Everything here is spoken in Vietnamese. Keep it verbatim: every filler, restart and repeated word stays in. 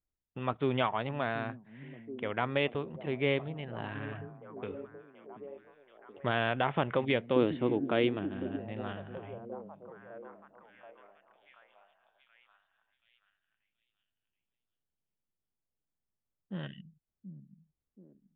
Mặc dù nhỏ nhưng mà kiểu đam mê tôi cũng chơi game ấy nên là ừ. Mà đa phần công việc tôi ở sơ cổ cây mà nên là ừ.